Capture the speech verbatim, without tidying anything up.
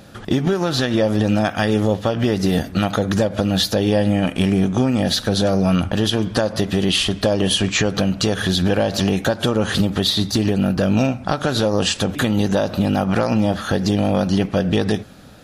И было заявлено о его победе, но когда по настоянию Ильи Гуния, сказал он, результаты пересчитали с учетом тех избирателей, которых не посетили на дому, оказалось, что кандидат не набрал необходимого для победы